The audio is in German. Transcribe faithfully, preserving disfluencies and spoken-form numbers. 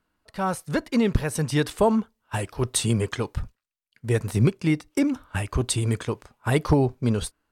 Podcast wird Ihnen präsentiert vom Heiko Theme Club. Werden Sie Mitglied im Heiko Theme Club. heiko